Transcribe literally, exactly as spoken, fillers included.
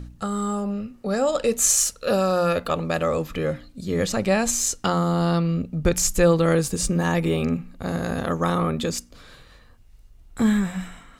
Um, well, it's uh, gotten better over the years, I guess. Um, but still, there is this nagging uh, around. Just uh,